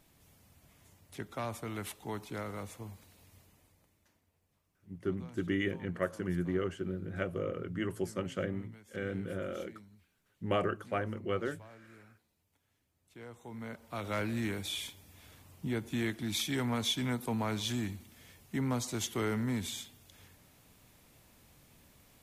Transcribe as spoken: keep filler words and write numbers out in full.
και κάθε λευκό και αγαθό. To, to be in proximity to the ocean and have a beautiful sunshine and uh, moderate climate weather. Και έχουμε αγαλίες, γιατί η Εκκλησία μας είναι το μαζί, είμαστε στο εμείς.